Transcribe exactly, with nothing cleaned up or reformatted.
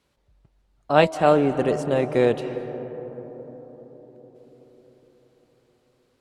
I tell you that it's no good.